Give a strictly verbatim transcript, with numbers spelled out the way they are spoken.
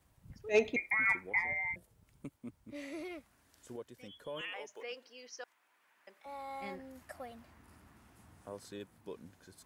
Thank you. So what do you think, coin or button? Thank you so much. Um, and coin. I'll say button because it's